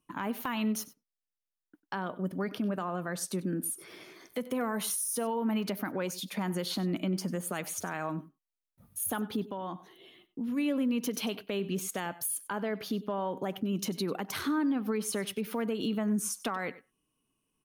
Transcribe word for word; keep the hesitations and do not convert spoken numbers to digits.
I find uh, with working with all of our students that there are so many different ways to transition into this lifestyle. Some people really need to take baby steps. Other people like need to do a ton of research before they even start